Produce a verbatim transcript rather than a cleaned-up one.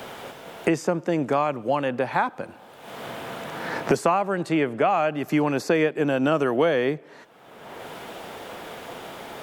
is something God wanted to happen. The sovereignty of God, if you want to say it in another way,